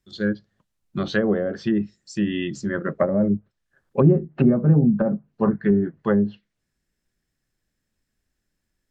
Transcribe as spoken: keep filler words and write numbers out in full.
Entonces, no sé, voy a ver si, si, si me preparo algo. Oye, te iba a preguntar, porque pues